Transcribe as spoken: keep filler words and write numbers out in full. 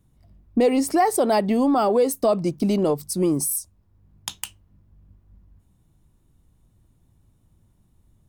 Mary Slessor na the woman wey stop the killing of twins.